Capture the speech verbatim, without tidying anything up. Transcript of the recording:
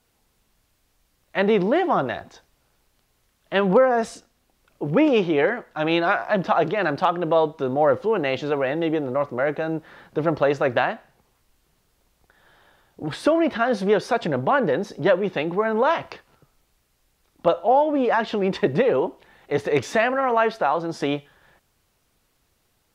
And they live on that. And whereas we here, I mean, I, I'm ta again, I'm talking about the more affluent nations that we're in, maybe in the North American, different place like that. So many times we have such an abundance, yet we think we're in lack. But all we actually need to do is to examine our lifestyles and see,